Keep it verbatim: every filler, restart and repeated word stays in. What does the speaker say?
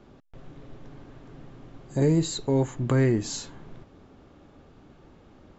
эйс оф бэйс